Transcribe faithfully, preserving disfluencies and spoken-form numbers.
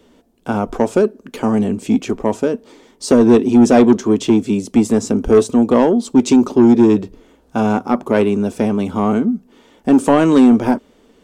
uh, profit, current and future profit, so that he was able to achieve his business and personal goals, which included uh, upgrading the family home. And finally, and perhaps